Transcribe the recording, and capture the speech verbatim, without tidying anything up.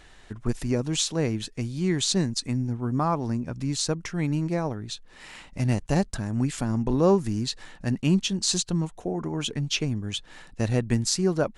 with the other slaves a year since in the remodeling of these subterranean galleries, and at that time we found below these an ancient system of corridors and chambers that had been sealed up